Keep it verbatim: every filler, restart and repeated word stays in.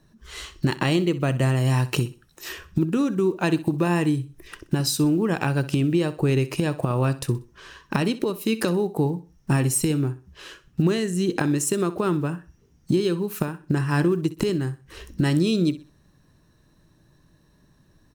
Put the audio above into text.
na aende badala yake. Mdudu alikubali na sungura akakimbia kuelekea kwa watu. Alipofika huko alisema, mwezi amesema kwamba yeye hufa na harudi tena, na nyinyi